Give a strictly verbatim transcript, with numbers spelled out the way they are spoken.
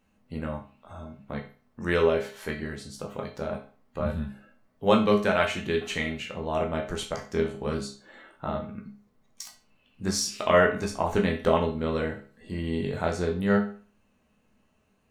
you know, um, like real life figures and stuff like that. But mm-hmm. one book that actually did change a lot of my perspective was um, this art, this author named Donald Miller. He has a New York